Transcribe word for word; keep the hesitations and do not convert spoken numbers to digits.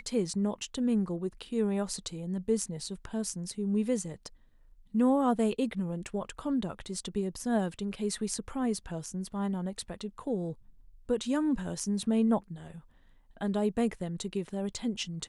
fact is not to mingle with curiosity in the business of persons whom we visit, nor are they ignorant what conduct is to be observed in case we surprise persons by an unexpected call. But young persons may not know, and I beg them to give their attention to